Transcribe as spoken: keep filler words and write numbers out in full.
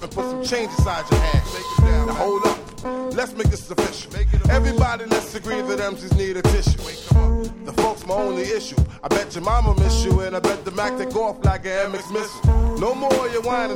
Put some change inside your hand. Now hold up, let's make this official. Everybody, let's agree that M Cs need a tissue. The folks my only issue. I bet your mama miss you, and I bet the Mac take off like an M X missile. No more you whining.